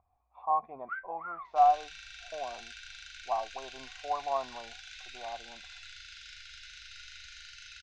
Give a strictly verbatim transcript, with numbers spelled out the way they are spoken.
honking an oversized horn while waving forlornly to the audience.